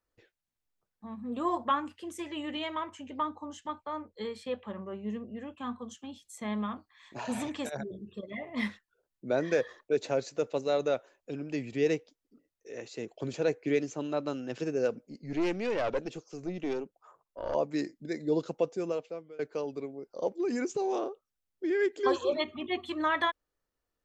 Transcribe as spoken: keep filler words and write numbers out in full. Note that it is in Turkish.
Hı hı. Yok, ben kimseyle yürüyemem çünkü ben konuşmaktan e, şey yaparım, böyle yürü, yürürken konuşmayı hiç sevmem. Hızım kesilir bir kere. Ben de böyle çarşıda, pazarda önümde yürüyerek e, şey konuşarak yürüyen insanlardan nefret ederim. Yürüyemiyor ya. Ben de çok hızlı yürüyorum. Abi bir de yolu kapatıyorlar falan böyle kaldırımı. Abla yürüsene. Niye Ay bekliyorsun? evet, bir de kimlerden